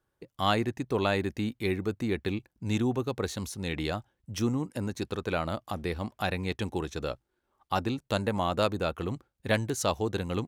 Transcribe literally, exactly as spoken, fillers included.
ആയിരത്തി തൊള്ളായിരത്തി എഴുപത്തിയെട്ടിൽ നിരൂപക പ്രശംസ നേടിയ ജുനൂൺ എന്ന ചിത്രത്തിലാണ് അദ്ദേഹം അരങ്ങേറ്റം കുറിച്ചത്, അതിൽ തന്റെ മാതാപിതാക്കളും രണ്ട് സഹോദരങ്ങളും